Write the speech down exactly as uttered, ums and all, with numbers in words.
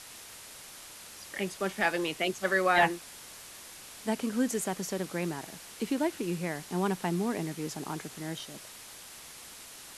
Thanks so much for having me. Thanks, Yeah. everyone. That concludes this episode of Gray Matter. If you liked what you hear and want to find more interviews on entrepreneurship,